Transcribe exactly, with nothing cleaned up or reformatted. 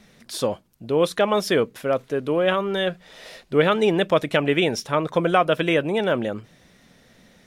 Så, då ska man se upp för att då är han, då är han inne på att det kan bli vinst. Han kommer ladda för ledningen nämligen.